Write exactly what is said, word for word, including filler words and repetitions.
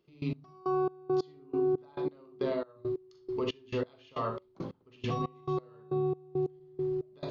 key to that note there, which is your F sharp, which is your major third.